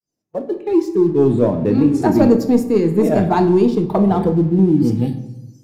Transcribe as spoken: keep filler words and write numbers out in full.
But the case still goes on. There mm-hmm. needs That's to be, what the twist is. This yeah. evaluation coming out of the blues. Mm-hmm.